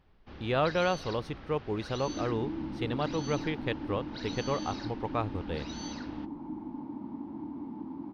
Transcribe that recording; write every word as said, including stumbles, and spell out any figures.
ইয়াৰ দ্বাৰা চলচ্চিত্ৰ পৰিচালক আৰু চিনেমাটোগ্ৰাফীৰ ক্ষেত্ৰত তেখেতৰ আত্মপ্ৰকাশ ঘটে।